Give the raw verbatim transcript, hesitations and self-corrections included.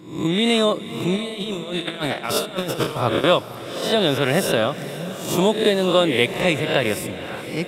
국민의힘 하고요. 시정 연설을 했어요. 주목되는 건 넥타이 색깔이었습니다.